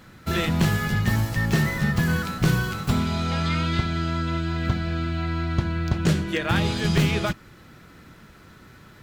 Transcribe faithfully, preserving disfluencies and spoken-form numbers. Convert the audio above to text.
Ég ræðu við að